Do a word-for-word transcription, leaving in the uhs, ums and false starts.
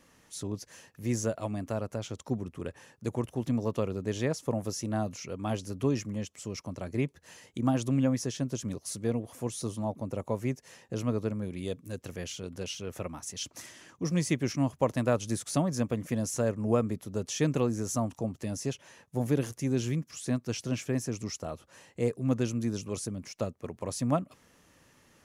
de Saúde visa aumentar a taxa de cobertura. De acordo com o último relatório da D G S, foram vacinados mais de dois milhões de pessoas contra a gripe e mais de um milhão e seiscentos mil receberam o reforço sazonal contra a Covid, a esmagadora maioria através das farmácias. Os municípios que não reportem dados de execução e desempenho financeiro no âmbito da descentralização de competências vão ver retidas vinte por cento das transferências do Estado. É uma das medidas do Orçamento do Estado para o próximo ano.